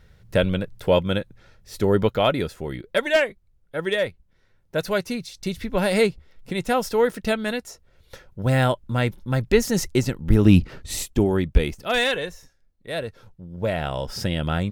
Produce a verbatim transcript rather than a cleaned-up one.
ten-minute, twelve-minute storybook audios for you every day, every day. That's why I teach. Teach people, hey, hey, can you tell a story for ten minutes? Well, my, my business isn't really story-based. Oh, yeah, it is. Yeah, it is. Well, Sam, I